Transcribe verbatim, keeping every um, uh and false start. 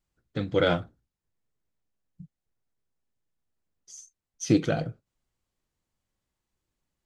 temporada. Sí, claro.